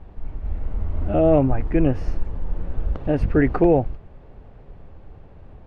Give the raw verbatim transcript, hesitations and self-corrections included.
Oh my goodness, that's pretty cool.